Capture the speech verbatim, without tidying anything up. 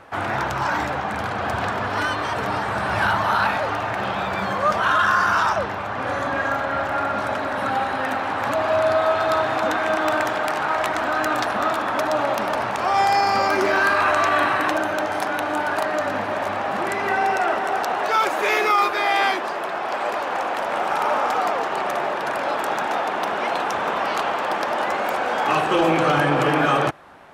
Achtung, kein Blinder.